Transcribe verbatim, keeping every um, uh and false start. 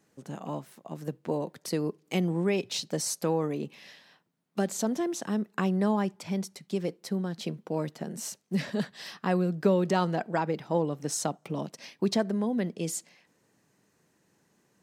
of of the book to enrich the story. But sometimes I'm I know I tend to give it too much importance. I will go down that rabbit hole of the subplot, which at the moment is